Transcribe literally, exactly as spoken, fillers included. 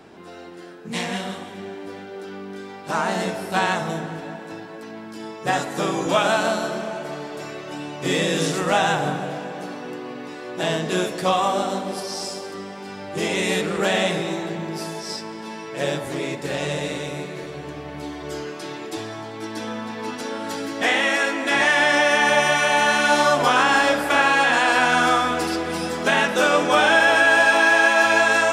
Now I've found that the world is round, and of course it rains every day. And now I've found that the world